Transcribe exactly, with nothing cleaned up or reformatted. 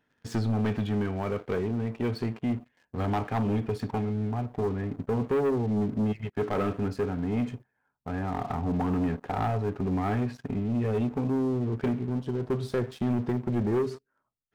esses momentos de memória para ele, né, que eu sei que vai marcar muito, assim como me marcou, né? Então eu estou me, me preparando financeiramente, né, arrumando minha casa e tudo mais, e aí quando eu creio que quando tiver tudo certinho no tempo de Deus,